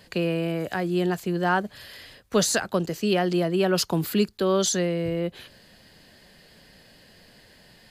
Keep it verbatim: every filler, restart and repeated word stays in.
que allí en la ciudad pues acontecía el día a día, los conflictos. Eh...